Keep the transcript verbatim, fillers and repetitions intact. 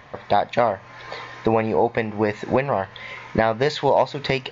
.jar, the one you opened with WinRAR. Now this will also take